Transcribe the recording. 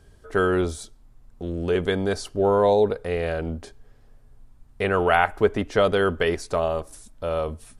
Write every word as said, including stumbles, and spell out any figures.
characters live in this world and interact with each other based off of